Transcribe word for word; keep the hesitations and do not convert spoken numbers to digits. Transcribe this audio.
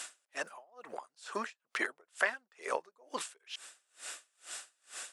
and all at once who should appear but Fantail the goldfish.